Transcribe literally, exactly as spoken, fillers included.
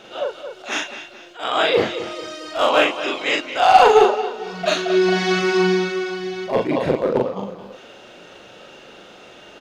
আমায় আমায় তুমি দাও। অপেক্ষা করো।